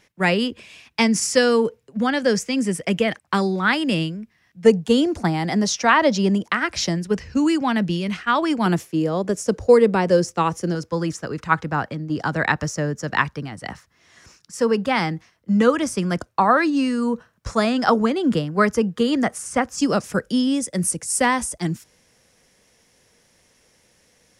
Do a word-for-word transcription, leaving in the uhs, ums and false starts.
right? And so one of those things is, again, aligning the game plan and the strategy and the actions with who we want to be and how we want to feel, that's supported by those thoughts and those beliefs that we've talked about in the other episodes of Acting As If. So again, noticing, like, are you playing a winning game where it's a game that sets you up for ease and success and